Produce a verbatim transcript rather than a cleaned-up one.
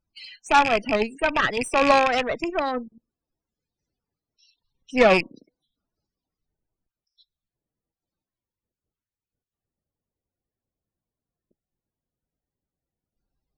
Xong rồi thấy các bạn ấy solo em lại thích hơn. Kiểu